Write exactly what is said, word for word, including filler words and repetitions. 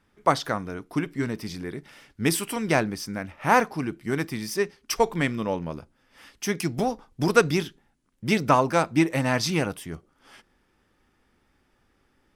başkanları, kulüp yöneticileri Mesut'un gelmesinden her kulüp yöneticisi çok memnun olmalı. Çünkü bu burada bir bir dalga, bir enerji yaratıyor.